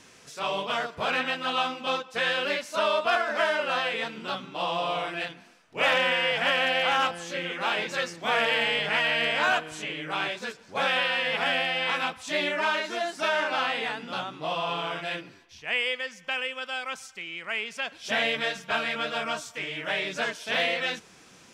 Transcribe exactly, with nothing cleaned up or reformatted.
Sober, put him in the longboat till he's sober early in the morning. Way, hey, up she rises, way, hey, up she rises, way, hey, and up she rises early in the morning. Shave his belly with a rusty razor, shave his belly with a rusty razor, shave his